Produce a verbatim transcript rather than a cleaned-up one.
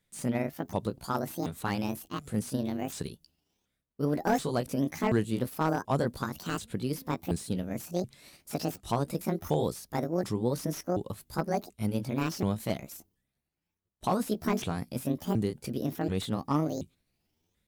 Center for Public Policy and Finance at Princeton University. We would also like to encourage you to follow other podcasts produced by Princeton University, such as Politics and Polls by the Woodrow Wilson School of Public and International Affairs. Policy Punchline is intended to be informational only.